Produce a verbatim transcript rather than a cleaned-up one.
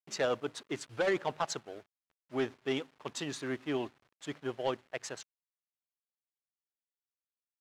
detail, but it's very compatible with being continuously refueled, so you can avoid excess.